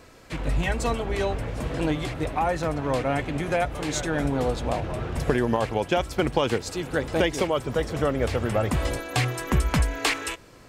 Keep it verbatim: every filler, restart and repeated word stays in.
Keep the hands on the wheel and the, the eyes on the road, and I can do that from the steering wheel as well. It's pretty remarkable. Jeff, it's been a pleasure. Steve, great. Thank Thanks you. so much, and thanks for joining us, everybody.